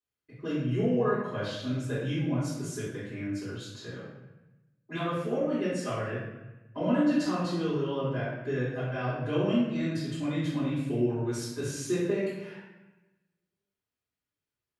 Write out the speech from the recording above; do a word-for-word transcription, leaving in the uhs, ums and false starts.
your questions that you want specific answers to. Now, before we get started, I wanted to talk to you a little about, bit about going into twenty twenty-four with specific